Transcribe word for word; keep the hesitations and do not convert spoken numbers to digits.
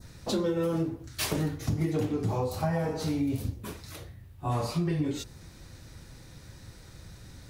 그러면은 두 개 정도 더 사야지. 아, 삼백육십.